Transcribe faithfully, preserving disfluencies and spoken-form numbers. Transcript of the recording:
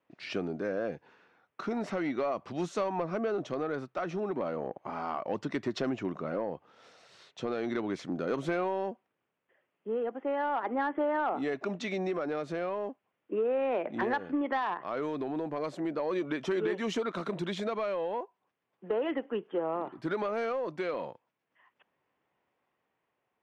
주셨는데, 큰 사위가 부부싸움만 하면 전화를 해서 딸 흉을 봐요. 아, 어떻게 대처하면 좋을까요? 전화 연결해 보겠습니다. 여보세요? 예, 여보세요? 안녕하세요? 예, 끔찍이님 안녕하세요? 예, 반갑습니다. 예. 아유, 너무너무 반갑습니다. 어디, 레, 저희 예. 라디오쇼를 가끔 들으시나 봐요? 매일 듣고 있죠. 들을만 해요? 어때요?